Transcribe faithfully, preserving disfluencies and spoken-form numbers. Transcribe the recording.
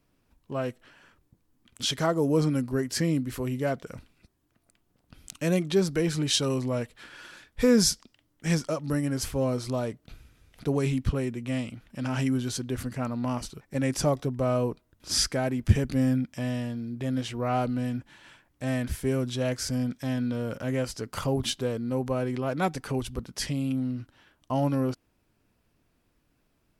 Like, Chicago wasn't a great team before he got there. And it just basically shows, like, his his upbringing as far as, like, the way he played the game and how he was just a different kind of monster. And they talked about Scottie Pippen and Dennis Rodman and Phil Jackson and, uh, I guess, the coach that nobody liked. Not the coach, but the team owner.